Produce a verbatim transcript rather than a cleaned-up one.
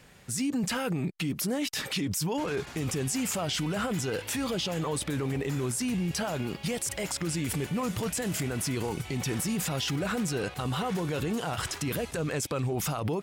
Sieben Tagen? Gibt's nicht? Gibt's wohl. Intensivfahrschule Hanse. Führerscheinausbildungen in nur sieben Tagen. Jetzt exklusiv mit null Prozent Finanzierung. Intensivfahrschule Hanse. Am Harburger Ring acht. Direkt am S-Bahnhof Harburg.